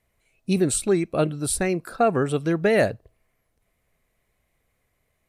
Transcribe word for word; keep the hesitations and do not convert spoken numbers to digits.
even sleep under the same covers of their bed.